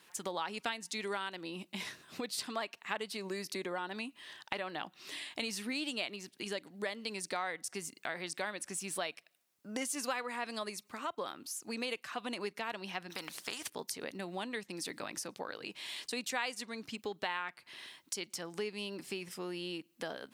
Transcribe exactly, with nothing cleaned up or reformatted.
to the law. He finds Deuteronomy, which I'm like, how did you lose Deuteronomy? I don't know. And he's reading it and he's he's like rending his guards because or his garments because he's like, this is why we're having all these problems. We made a covenant with God and we haven't been faithful to it. No wonder things are going so poorly. So he tries to bring people back to, to living faithfully, the